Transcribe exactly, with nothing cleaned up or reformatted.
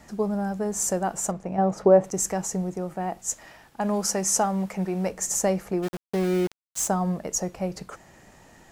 than others, so that's something else worth discussing with your vets. And also some can be mixed safely with food, some it's okay to